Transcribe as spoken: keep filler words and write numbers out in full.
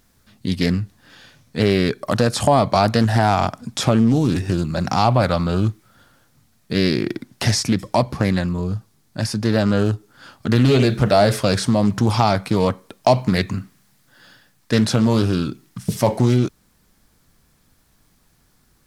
igen. Øh, og der tror jeg bare, at den her tålmodighed, man arbejder med, øh, kan slippe op på en eller anden måde. Altså det der med, og det lyder lidt på dig, Frederik, som om du har gjort op med den. Den tålmodighed for Gud.